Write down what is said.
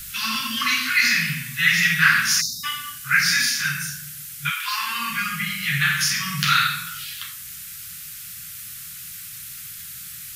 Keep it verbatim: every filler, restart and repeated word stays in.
power won't increase anymore. There is a maximum resistance. The power will be a maximum value.